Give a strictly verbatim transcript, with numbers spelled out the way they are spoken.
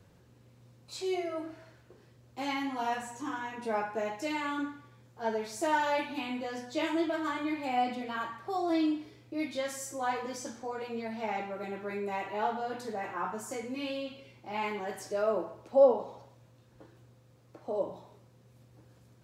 two, and last time, drop that down. Other side, hand goes gently behind your head. You're not pulling, you're just slightly supporting your head. We're going to bring that elbow to that opposite knee, and let's go. Pull, pull,